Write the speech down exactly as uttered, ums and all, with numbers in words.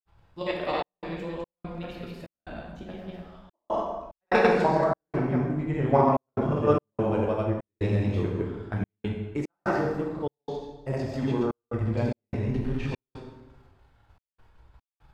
look at the individual companies with uh, T V. Oh, I think it's hard. You get one of what you're getting into. I mean, it's not as difficult as if you were investing in individual.